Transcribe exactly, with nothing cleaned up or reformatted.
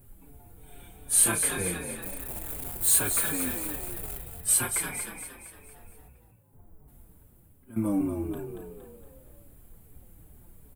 Sacré, sacré, sacré. Le monde